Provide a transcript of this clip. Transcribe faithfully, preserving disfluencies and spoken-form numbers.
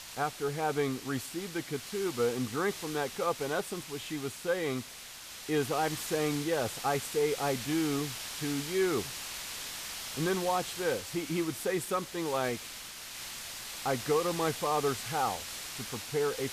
after having received the ketubah and drink from that cup, in essence what she was saying is, I'm saying yes, I say I do to you. And then watch this. He, he would say something like, I go to my Father's house to prepare a